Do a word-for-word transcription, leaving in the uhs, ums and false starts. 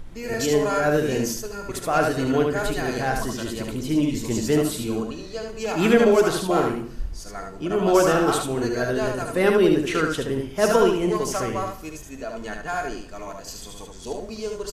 rather than expositing one particular passage is to continue to convince you, even more this morning, even more than this morning, rather, that the family and the church have been heavily infiltrated